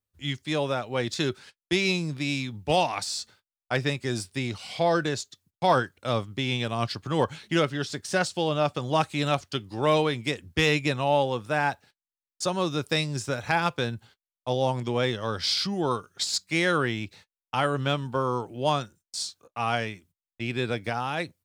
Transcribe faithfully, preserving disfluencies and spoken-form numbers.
you feel that way too. Being the boss, I think, is the hardest part of being an entrepreneur. You know, if you're successful enough and lucky enough to grow and get big and all of that, some of the things that happen along the way are sure scary. I remember once I needed a guy